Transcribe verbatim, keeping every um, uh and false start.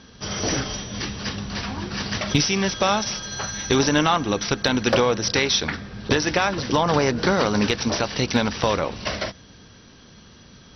You seen this, boss? It was in an envelope slipped under the door of the station. There's a guy who's blown away a girl and he gets himself taken in a photo.